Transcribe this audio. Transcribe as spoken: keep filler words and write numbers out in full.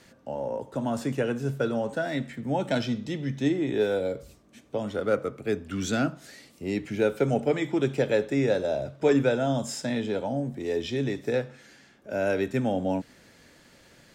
On a commencé karaté, ça fait longtemps. Et puis moi, quand j'ai débuté, euh, je pense que j'avais à peu près douze ans. Et puis j'avais fait mon premier cours de karaté à la Polyvalente Saint-Jérôme. Puis Gilles était, euh, avait été mon... mon